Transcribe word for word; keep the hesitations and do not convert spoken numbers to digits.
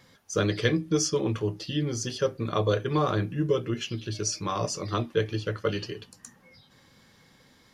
Seine Kenntnisse und Routine sicherten aber immer ein überdurchschnittliches Maß an handwerklicher Qualität.